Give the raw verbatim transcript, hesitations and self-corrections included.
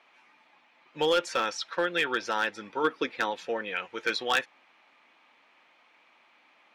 Moulitsas currently resides in Berkeley, California with his wife